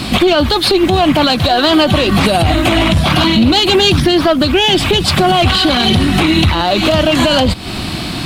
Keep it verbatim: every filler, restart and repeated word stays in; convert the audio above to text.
qui al top cinquanta la cadena tretze. Mega Mix des del The Greatest Hits Collection, a càrrec de les